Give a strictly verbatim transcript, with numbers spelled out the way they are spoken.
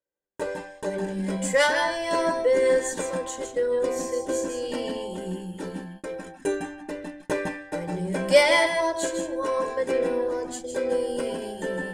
When you try your best but you don't succeed, when you get what you want but not what you need.